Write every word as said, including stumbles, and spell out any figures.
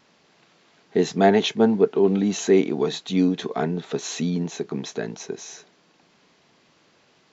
his management would only say it was due to unforeseen circumstances